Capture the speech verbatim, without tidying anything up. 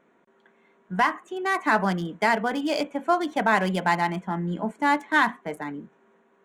وقتی نتوانید درباره اتفاقی که برای بدنتان می‌افتد حرف بزنید.